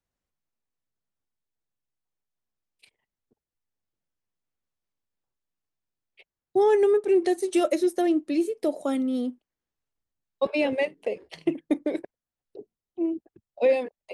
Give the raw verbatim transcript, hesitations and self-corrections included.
Oh, no me preguntaste yo, eso estaba implícito, Juani. Obviamente. Mm, obviamente.